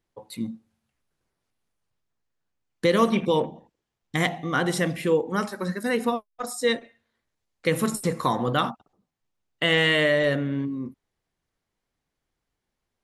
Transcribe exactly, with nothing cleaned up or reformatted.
Ottimo. Però tipo, eh, ma ad esempio, un'altra cosa che farei forse, che forse è comoda, ehm,